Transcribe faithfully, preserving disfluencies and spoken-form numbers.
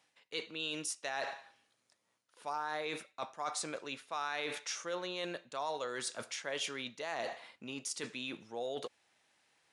It means that five, approximately five trillion dollars of Treasury debt needs to be rolled